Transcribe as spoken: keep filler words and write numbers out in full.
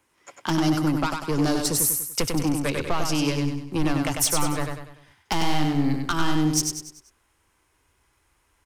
and then coming back you'll notice different things about your body and, you know, get stronger. Um, and